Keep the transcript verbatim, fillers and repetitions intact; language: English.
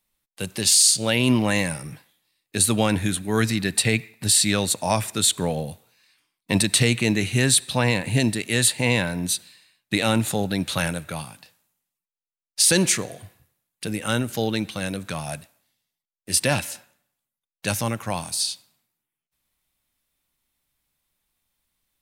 that this slain lamb is the one who's worthy to take the seals off the scroll and to take into his plan, into his hands, the unfolding plan of God. Central to the unfolding plan of God is death, death on a cross.